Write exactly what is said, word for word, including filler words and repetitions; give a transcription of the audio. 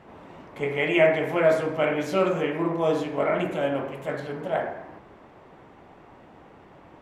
que querían que fuera supervisor del grupo de psicoanalistas del Hospital Central.